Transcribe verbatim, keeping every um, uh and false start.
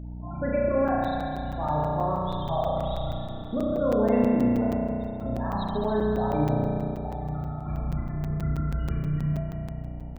Forget the rest. Five bucks tops. Look for the landing plane and ask for it by name.